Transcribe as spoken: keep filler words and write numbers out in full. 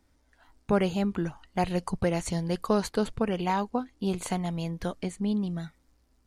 Por ejemplo, la recuperación de costos por el agua y el saneamiento es mínima.